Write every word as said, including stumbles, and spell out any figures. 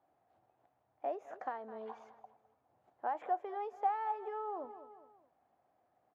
É Sky, mas... eu acho que eu fiz um incêndio!